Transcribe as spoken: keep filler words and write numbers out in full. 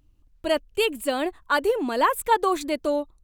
प्रत्येकजण आधी मलाच का दोष देतो?